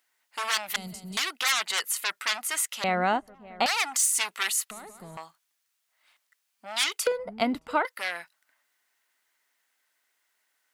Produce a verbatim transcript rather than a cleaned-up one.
who invent new gadgets for Princess Cara and Super Sparkle. Newton and Parker.